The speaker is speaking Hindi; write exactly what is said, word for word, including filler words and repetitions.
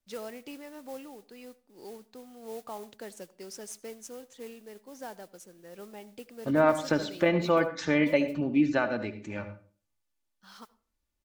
जॉरिटी में मैं बोलूँ तो ये तुम वो काउंट कर सकते हो, सस्पेंस और थ्रिल मेरे को ज्यादा पसंद है, रोमांटिक मेरे मतलब को आप पसंद नहीं है। सस्पेंस और थ्रिल टाइप मूवीज ज्यादा देखती हैं? हाँ,